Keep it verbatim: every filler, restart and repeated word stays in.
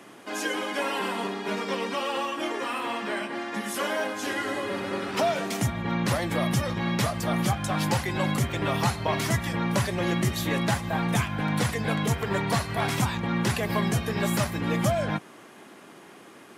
Raindrop, drop top, drop top, smoking, no cooking, the hot box. Fucking on your bitch, yeah, that, that, that. Cooking up dope in the crock pot. We came from nothing to something, nigga.